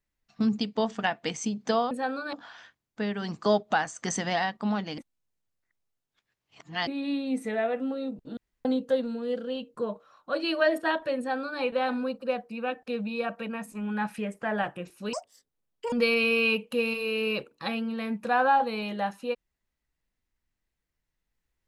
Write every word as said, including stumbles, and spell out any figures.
un tipo frapecito, Pensando en- pero en copas, que se vea como elegante. Sí, se va a ver muy muy bonito y muy rico. Oye, igual estaba pensando una idea muy creativa que vi apenas en una fiesta a la que fui, de que en la entrada de la fiesta